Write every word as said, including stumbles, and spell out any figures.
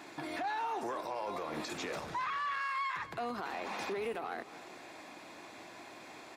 Help! We're all going to jail. Oh, hi. Rated R.